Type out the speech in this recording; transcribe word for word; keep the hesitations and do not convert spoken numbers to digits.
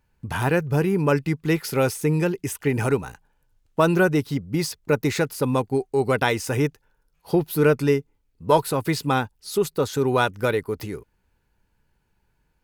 भारतभरि मल्टिप्लेक्स र सिङ्गल स्क्रिनहरूमा पन्ध्रदेखि बिस प्रतिशतसम्मको ओगटाइसहित खुबसुरतले बक्स अफिसमा सुस्त सुरुवात गरेको थियो।